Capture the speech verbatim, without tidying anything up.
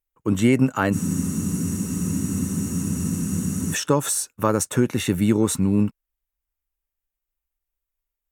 und jeden einzelnen Stoffs war das tödliche Virus nun